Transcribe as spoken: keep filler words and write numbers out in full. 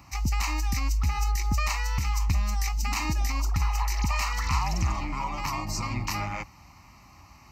I'm gonna pop some cat.